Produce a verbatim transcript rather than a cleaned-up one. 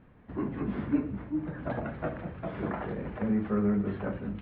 Okay. Any further discussion?